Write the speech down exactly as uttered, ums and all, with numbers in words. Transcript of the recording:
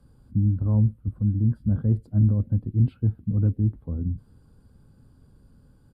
im Raum für von links nach rechts angeordnete Inschriften oder Bildfolgen.